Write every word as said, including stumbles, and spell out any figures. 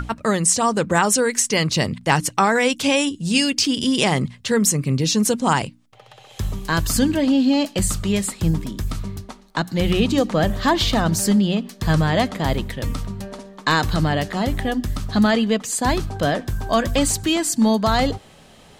or install the browser extension. That's R A K U T E N. Terms and conditions apply. आप सुन रहे हैं S B S Hindi. अपने radio पर हर शाम सुनिए हमारा कार्यक्रम। आप हमारा कार्यक्रम हमारी वेबसाइट पर और एस बी एस मोबाइल